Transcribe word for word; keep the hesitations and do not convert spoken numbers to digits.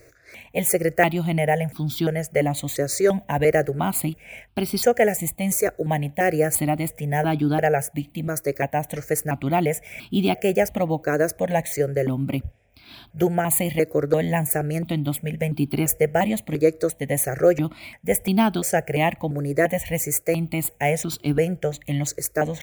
El secretario general en funciones de la asociación, Avera Dumasi, precisó que la asistencia humanitaria será destinada a ayudar a las víctimas de catástrofes naturales y de aquellas provocadas por la acción del hombre. Dumasi recordó el lanzamiento en dos mil veintitrés de varios proyectos de desarrollo destinados a crear comunidades resistentes a esos eventos en los Estados